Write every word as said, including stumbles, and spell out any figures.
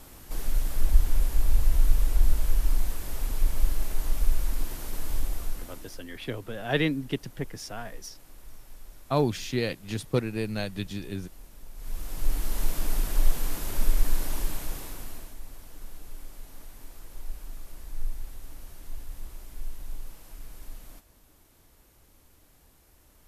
About this on your show, but I didn't get to pick a size. Oh shit! You just put it in that. Did you? Is